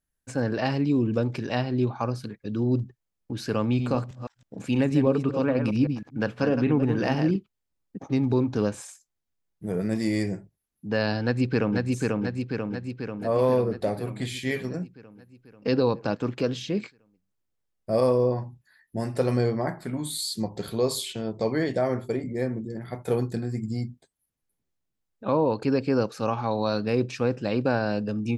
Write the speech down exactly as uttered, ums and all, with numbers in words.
مثلا الاهلي والبنك الاهلي وحرس الحدود وسيراميكا، وفي نادي برضو طالع جديد، ده الفرق بينه وبين الاهلي اتنين بونت بس. ده نادي ايه ده؟ ده نادي بيراميدز. نادي بيراميدز نادي بيراميدز اه، ده بتاع تركي الشيخ ده. ايه ده، هو بتاع تركي آل الشيخ؟ اه، ما انت لما يبقى معاك فلوس ما بتخلصش طبيعي تعمل فريق جامد يعني، حتى لو انت نادي جديد. اه كده كده بصراحة هو جايب شوية لعيبة جامدين